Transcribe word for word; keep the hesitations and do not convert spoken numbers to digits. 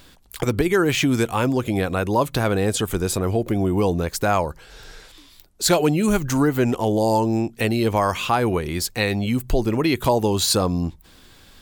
The bigger issue that I'm looking at, and I'd love to have an answer for this, and I'm hoping we will next hour. Scott, when you have driven along any of our highways and you've pulled in, what do you call those, um,